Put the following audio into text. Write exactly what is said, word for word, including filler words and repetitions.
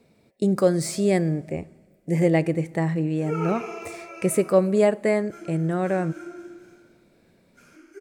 inconsciente desde la que te estás viviendo, que se convierten en oro.